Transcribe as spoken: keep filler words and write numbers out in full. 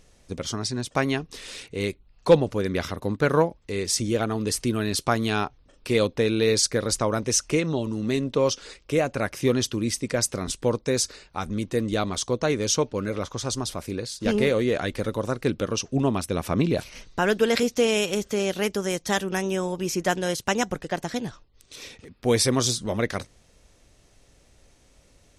de personas en España, eh, cómo pueden viajar con perro, eh, si llegan a un destino en España, qué hoteles, qué restaurantes, qué monumentos, qué atracciones turísticas, transportes admiten ya mascota, y de eso poner las cosas más fáciles, ya que, oye, hay que recordar que el perro es uno más de la familia. Pablo, tú elegiste este reto de estar un año visitando España, ¿por qué Cartagena? Pues hemos, hombre, Cartagena.